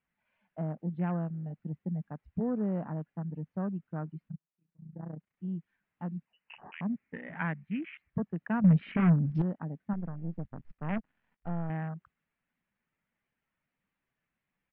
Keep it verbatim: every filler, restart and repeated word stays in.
e, udziałem Krystyny Kacpury, Aleksandry Solik, Klaudii Stanowskiej-Gonzalez i Alicji. A dziś spotykamy się z Aleksandrą Józefowską, e,